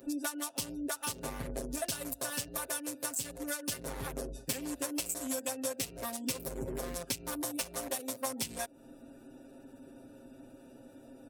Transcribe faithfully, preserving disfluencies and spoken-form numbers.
buttons and no under a bar. Your lifestyle bad and it a separate record. Anytime you see you girl, you get on your floor. I mean you under you from here.